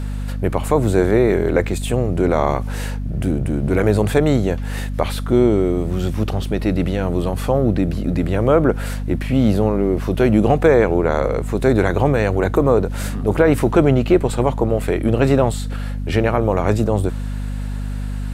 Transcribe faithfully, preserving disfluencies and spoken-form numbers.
Mais parfois, vous avez la question de la, de, de, de la maison de famille, parce que vous, vous transmettez des biens à vos enfants ou des, ou des biens meubles, et puis ils ont le fauteuil du grand-père, ou le fauteuil de la grand-mère, ou la commode. Donc là, il faut communiquer pour savoir comment on fait. Une résidence, généralement la résidence de...